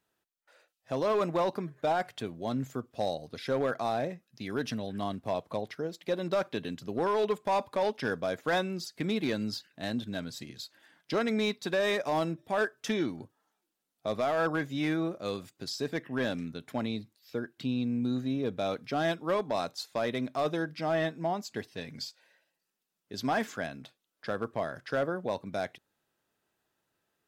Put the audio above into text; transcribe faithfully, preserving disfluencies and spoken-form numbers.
Hello and welcome back to One for Paul, the show where I, the original non-pop culturist, get inducted into the world of pop culture by friends, comedians, and nemeses. Joining me today on part two of our review of Pacific Rim, the twenty thirteen movie about giant robots fighting other giant monster things, is my friend, Trevor Parr. Trevor, welcome back to